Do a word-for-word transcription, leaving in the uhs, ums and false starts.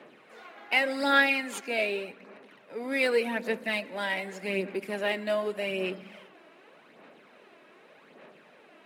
At Lionsgate, really have to thank Lionsgate because I know they